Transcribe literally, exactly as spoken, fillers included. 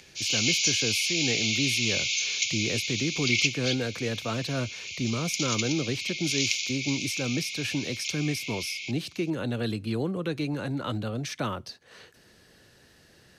Islamistische Szene im Visier. Die S P D-Politikerin erklärt weiter, die Maßnahmen richteten sich gegen islamistischen Extremismus, nicht gegen eine Religion oder gegen einen anderen Staat.